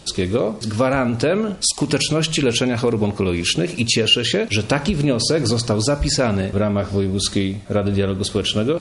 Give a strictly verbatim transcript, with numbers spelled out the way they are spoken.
gwarantem skuteczności leczenia chorób onkologicznych i cieszę się, że taki wniosek został zapisany w ramach Wojewódzkiej Rady Dialogu Społecznego.